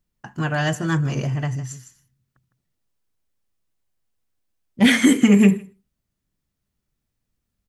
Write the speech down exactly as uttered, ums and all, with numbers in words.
Me regalas unas medias, gracias.